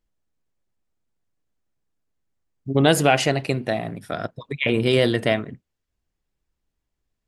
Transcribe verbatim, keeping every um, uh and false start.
مناسبة عشانك انت يعني، فطبيعي هي اللي تعمل.